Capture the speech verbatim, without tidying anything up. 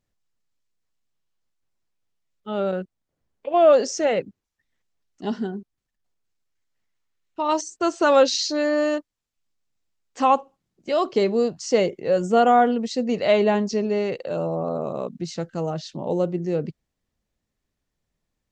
Evet. O şey, aha. Pasta savaşı tat ya okey, bu şey e, zararlı bir şey değil. Eğlenceli e, bir şakalaşma olabiliyor.